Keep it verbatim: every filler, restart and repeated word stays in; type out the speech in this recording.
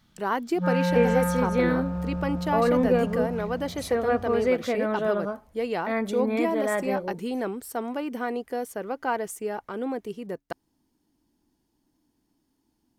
राज्यपरिषदः स्थापना त्रिपञ्चाशदधिक नवदशशतं तमे वर्षे अभवत्, यया चोग्यालस्य अधीनं संवैधानिक सर्वकारस्य अनुमतिः दत्ता।